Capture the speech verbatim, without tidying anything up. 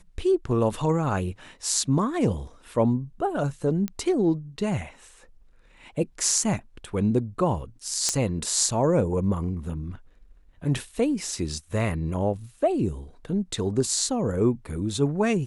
people of Horai smile from birth until death, except when the gods send sorrow among them, and faces then are veiled until the sorrow goes away.